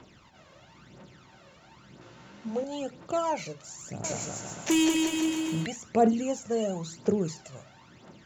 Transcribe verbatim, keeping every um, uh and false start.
Мне кажется, ты бесполезное устройство.